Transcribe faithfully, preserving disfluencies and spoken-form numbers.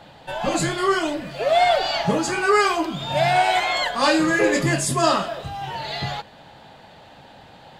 Who's in the room? Who's in the room? Are you ready to get smart?